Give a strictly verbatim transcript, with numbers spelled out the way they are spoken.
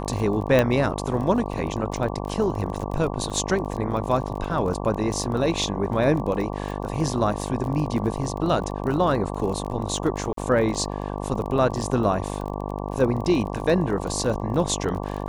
doctor here will bear me out that on one occasion I tried to kill him for the purpose of strengthening my vital powers by the assimilation with my own body of his life through the medium of his blood, relying, of course, upon the scriptural phrase, "For the blood is the life," though indeed the vendor of a certain nostrum